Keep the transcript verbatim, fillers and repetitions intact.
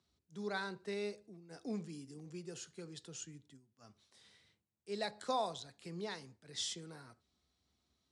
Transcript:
durante un, un video, un video su, che ho visto su YouTube. E la cosa che mi ha impressionato